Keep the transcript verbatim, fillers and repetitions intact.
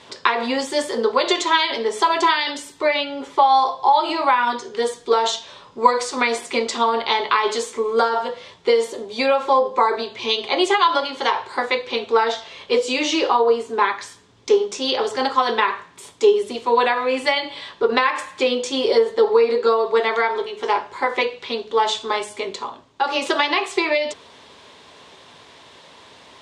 I've used this in the winter time, in the summertime, spring, fall, all year round. This blush works for my skin tone, and I just love this beautiful Barbie pink. Anytime I'm looking for that perfect pink blush, it's usually always Mac's Dainty. I was gonna call it Mac's Daisy for whatever reason, but Mac's Dainty is the way to go whenever I'm looking for that perfect pink blush for my skin tone. Okay, so my next favorite